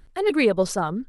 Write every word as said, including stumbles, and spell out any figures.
An agreeable sum,